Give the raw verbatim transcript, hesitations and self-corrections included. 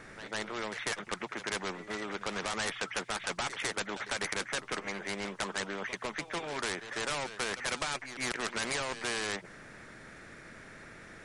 znajdują się, produkty, które były wykonywane jeszcze przez nasze babcie według starych receptur, między innymi tam znajdują się konfitury, syropy, herbatki, różne miody.